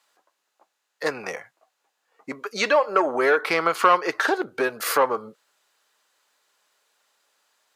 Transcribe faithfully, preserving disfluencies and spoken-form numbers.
in there. You, you don't know where it came from. It could have been from a